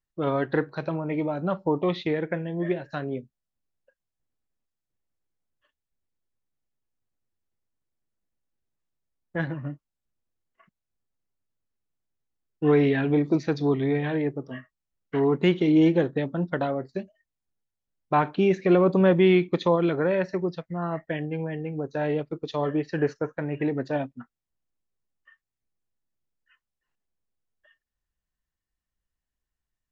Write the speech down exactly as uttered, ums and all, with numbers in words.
Trip खत्म होने के बाद ना फोटो शेयर करने में भी आसानी हो। वही यार, बिल्कुल सच बोल रही हो यार, ये तो तुम। तो ठीक है, यही करते हैं अपन फटाफट से। बाकी इसके अलावा तुम्हें अभी कुछ और लग रहा है ऐसे, कुछ अपना पेंडिंग वेंडिंग बचा है, या फिर कुछ और भी इससे डिस्कस करने के लिए बचा है अपना?